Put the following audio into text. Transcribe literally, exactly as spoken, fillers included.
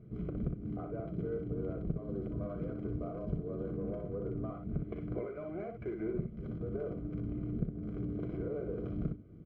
I doubt seriously that's some of these money answers. I don't know whether they go along with it or not. Well, they don't have to, do they? They do. Sure they do.